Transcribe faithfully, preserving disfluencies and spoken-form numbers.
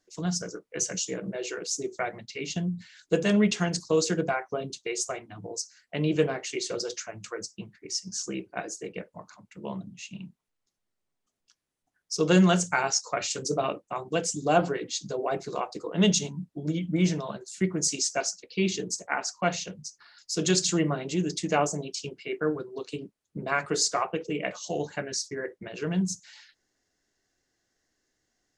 wakefulness as a, essentially a measure of sleep fragmentation, that then returns closer to backline to baseline levels, and even actually shows a trend towards increasing sleep as they get more comfortable in the machine. So then let's ask questions about, um, let's leverage the wide field optical imaging regional and frequency specifications to ask questions. So just to remind you, the two thousand eighteen paper, when looking macroscopically at whole hemispheric measurements,